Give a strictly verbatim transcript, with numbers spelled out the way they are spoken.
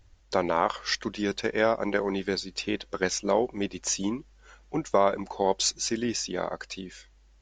Danach studierte er an der Universität Breslau Medizin und war im Corps Silesia aktiv.